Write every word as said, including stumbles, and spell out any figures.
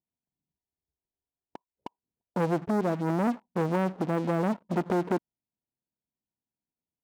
Obupiira buno obwa kiragala buteekeddwa